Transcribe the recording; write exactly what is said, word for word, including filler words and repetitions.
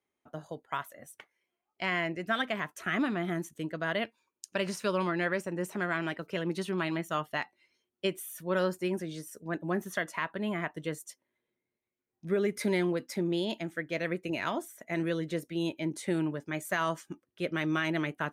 the whole process. And it's not like I have time on my hands to think about it, but I just feel a little more nervous. And this time around, I'm like, okay, let me just remind myself that it's one of those things where you just, when, once it starts happening, I have to just really tune in with to me and forget everything else and really just be in tune with myself, get my mind and my thoughts